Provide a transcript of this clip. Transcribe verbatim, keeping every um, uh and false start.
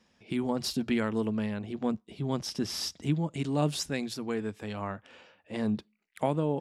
He wants to be our little man. He want he wants to s- he want he loves things the way that they are. And although